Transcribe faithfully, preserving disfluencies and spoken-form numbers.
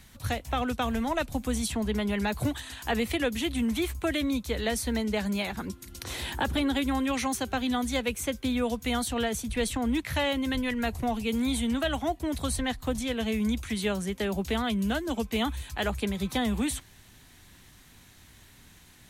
Après, par le Parlement, la proposition d'Emmanuel Macron avait fait l'objet d'une vive polémique la semaine dernière. Après une réunion en urgence à Paris lundi avec sept pays européens sur la situation en Ukraine, Emmanuel Macron organise une nouvelle rencontre ce mercredi. Elle réunit plusieurs États européens et non européens, alors qu'Américains et Russes